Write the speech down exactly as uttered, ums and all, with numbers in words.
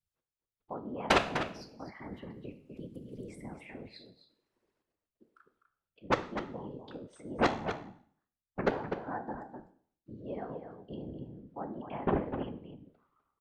for the evidence one hundred fifty degrees Celsius. In the video you can see that the product yield in for the evidence